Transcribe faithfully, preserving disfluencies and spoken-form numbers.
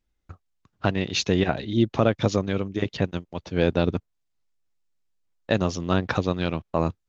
Hani işte ya iyi para kazanıyorum diye kendimi motive ederdim. En azından kazanıyorum falan.